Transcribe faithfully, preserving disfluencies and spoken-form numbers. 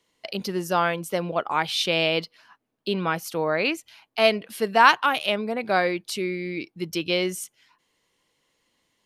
into the zones than what I shared in my stories. And for that, I am going to go to the Diggers